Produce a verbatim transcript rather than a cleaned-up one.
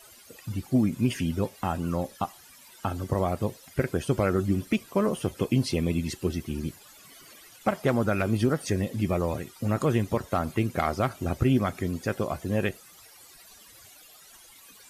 di cui mi fido hanno, ah, hanno provato. Per questo parlerò di un piccolo sottoinsieme di dispositivi. Partiamo dalla misurazione di valori. Una cosa importante in casa, la prima che ho iniziato a tenere